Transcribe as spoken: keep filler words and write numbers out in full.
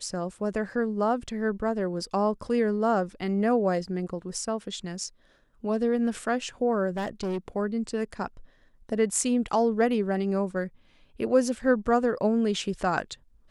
herself whether her love to her brother was all clear love and nowise mingled with selfishness, whether in the fresh horror that day poured into the cup that had seemed already running over, it was of her brother only she thought,